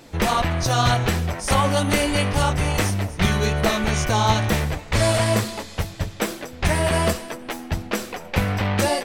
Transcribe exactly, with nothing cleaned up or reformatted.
Pop chart, sold a million copies, knew it from the start.